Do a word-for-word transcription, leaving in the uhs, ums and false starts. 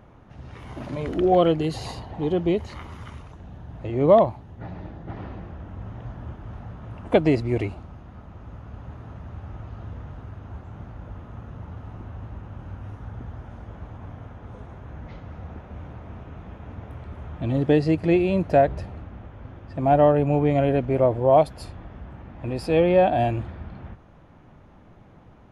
Let me water this a little bit. There you go. Look at this beauty. And it's basically intact. It's a matter of removing a little bit of rust in this area, and